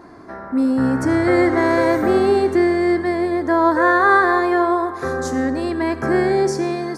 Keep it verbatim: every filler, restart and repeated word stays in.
믿음에 믿음을 더하여 주님의 크신